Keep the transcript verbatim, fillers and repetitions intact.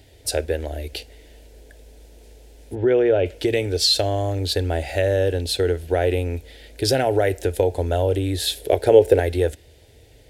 So I've been like really like getting the songs in my head and sort of writing, because then I'll write the vocal melodies. I'll come up with an idea of